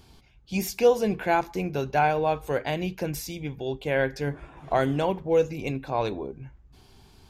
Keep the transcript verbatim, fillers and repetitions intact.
His skills in crafting the dialogue for any conceivable character are noteworthy in Kollywood.